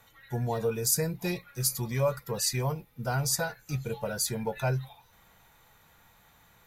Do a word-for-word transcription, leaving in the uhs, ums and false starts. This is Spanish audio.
Como adolescente estudió actuación, danza y preparación vocal.